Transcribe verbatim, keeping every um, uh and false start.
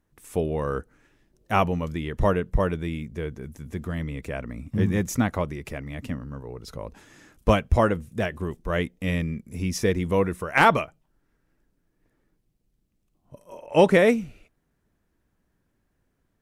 for album of the year, part of part of the the the, the Grammy Academy. Mm-hmm. It, it's not called the Academy. I can't remember what it's called, but part of that group, right? And he said he voted for ABBA. Okay.